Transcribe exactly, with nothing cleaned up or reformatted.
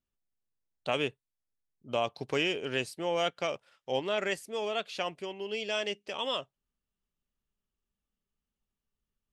Tabii. Daha kupayı resmi olarak ka- onlar resmi olarak şampiyonluğunu ilan etti ama